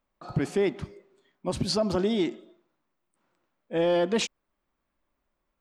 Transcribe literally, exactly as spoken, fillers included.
Prefeito, nós precisamos ali é, deixar